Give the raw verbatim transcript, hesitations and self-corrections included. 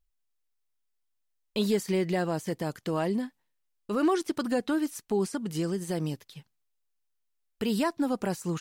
Если для вас это актуально, вы можете подготовить способ делать заметки. Приятного прослушивания!